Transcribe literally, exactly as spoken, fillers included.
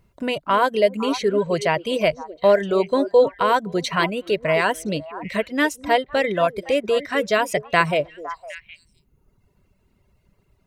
में आग लगनी शुरू हो जाती है और लोगों को आग बुझाने के प्रयास में घटनास्थल पर लौटते देखा जा सकता है।